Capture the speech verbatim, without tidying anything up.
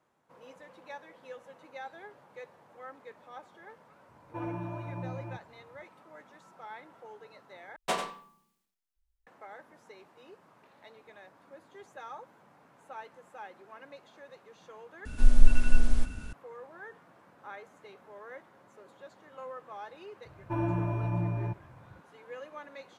Knees are together, heels are together, good form, good posture. You want to pull your belly button in right towards your spine, holding it there. Bar for safety, and you're going to twist yourself side to side. You want to make sure that your shoulders forward, eyes stay forward, so it's just your lower body that you're controlling through movement. So you really want to make